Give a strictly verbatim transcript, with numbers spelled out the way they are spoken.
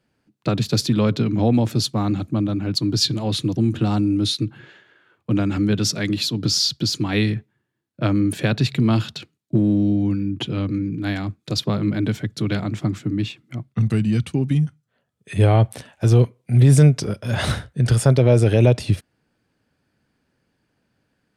dadurch, dass die Leute im Homeoffice waren, hat man dann halt so ein bisschen außenrum planen müssen. Und dann haben wir das eigentlich so bis, bis Mai ähm, fertig gemacht. Und ähm, naja, das war im Endeffekt so der Anfang für mich. Ja. Und bei dir, Tobi? Ja, also wir sind äh, interessanterweise relativ